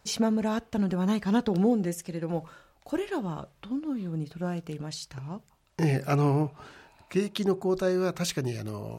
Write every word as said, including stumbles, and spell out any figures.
島村あったのではないかなと思うんですけれども、これらはどのように捉えていました？えー、あの景気の後退は確かにあの